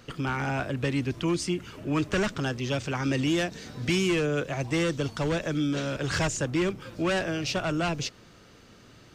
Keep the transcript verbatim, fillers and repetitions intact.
مع البريد التونسي، وانطلقنا ديجا في العملية بإعداد القوائم الخاصة بهم، وإن شاء الله